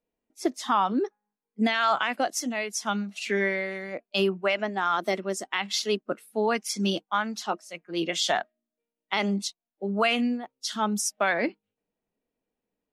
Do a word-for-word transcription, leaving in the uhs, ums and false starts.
To Tom. Now, I got to know Tom through a webinar that was actually put forward to me on toxic leadership. And when Tom spoke,